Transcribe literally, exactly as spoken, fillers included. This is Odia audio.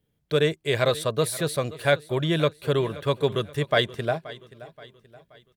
ରେ ଏହାର ସଦସ୍ୟ ସଂଖ୍ୟା କୋଡ଼ିଏ ଲକ୍ଷରୁ ଊର୍ଦ୍ଧ୍ବକୁ ବୃଦ୍ଧି ପାଇଥିଲା ।